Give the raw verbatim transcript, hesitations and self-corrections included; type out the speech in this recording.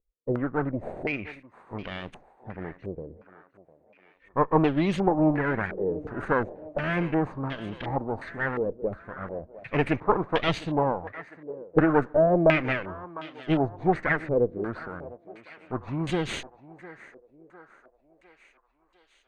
and you're going to be safe in God's heavenly kingdom. And the reason that we know that is, it says, on this mountain, God will swallow up death forever. And it's important for us to know that it was on that mountain. It was just outside of Jerusalem, where Jesus